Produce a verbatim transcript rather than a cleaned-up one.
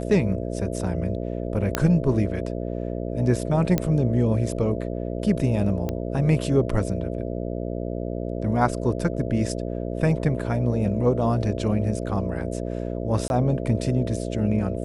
thing," said Simon, but I couldn't believe it. And dismounting from the mule, he spoke, "Keep the animal. I make you a present of it." The rascal took the beast, thanked him kindly, and rode on to join his comrades, while Simon continued his journey on